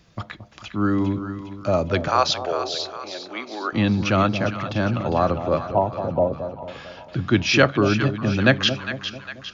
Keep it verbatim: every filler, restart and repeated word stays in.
through uh, the Gospels, and we were in John chapter ten, a lot of uh, talk about the Good Shepherd, and the next